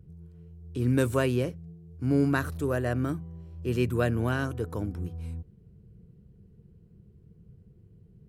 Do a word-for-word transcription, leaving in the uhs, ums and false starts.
Il me voyait, mon marteau à la main et les doigts noirs de Cambouis.